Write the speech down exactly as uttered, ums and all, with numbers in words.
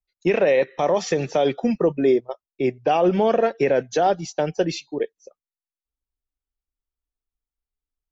Il re parò senza alcun problema e Dalmor era già a distanza di sicurezza.